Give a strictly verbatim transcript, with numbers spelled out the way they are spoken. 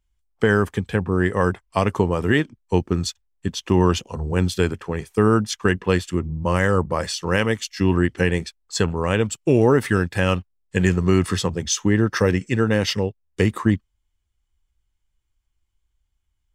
Fair of Contemporary Art Arauco Madrid opens its doors on Wednesday, the twenty-third. It's a great place to admire, buy ceramics, jewelry, paintings, similar items. Or if you're in town and in the mood for something sweeter, try the International Bakery